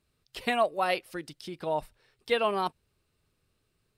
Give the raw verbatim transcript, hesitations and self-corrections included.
Cannot wait for it to kick off. Get on up.